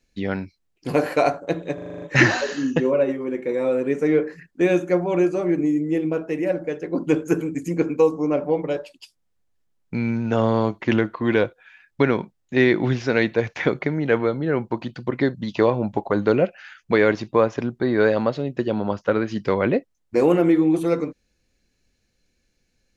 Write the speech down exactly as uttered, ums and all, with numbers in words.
Guión. Ajá. Y yo ahora yo me le cagaba de risa. Yo, de escapor, es obvio, ni, ni el material, ¿cacha? Cuando el setenta y cinco centavos por una alfombra, chucha. No, qué locura. Bueno, eh, Wilson, ahorita tengo que mirar, voy a mirar un poquito porque vi que bajó un poco el dólar. Voy a ver si puedo hacer el pedido de Amazon y te llamo más tardecito, ¿vale? De un amigo, un gusto hablar contigo.